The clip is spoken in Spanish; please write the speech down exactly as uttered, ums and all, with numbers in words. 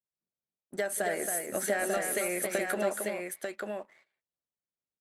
Ya sabes, o sea, no sé, estoy como, estoy como